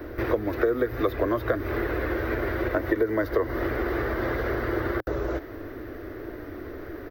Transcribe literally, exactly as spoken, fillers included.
como ustedes los conozcan. Aquí les muestro.